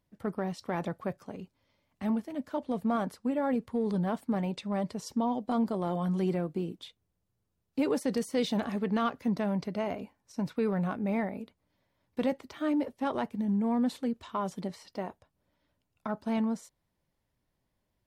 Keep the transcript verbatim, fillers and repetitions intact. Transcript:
progressed rather quickly, and within a couple of months we'd already pooled enough money to rent a small bungalow on Lido Beach. It was a decision I would not condone today, since we were not married, but at the time it felt like an enormously positive step. Our plan was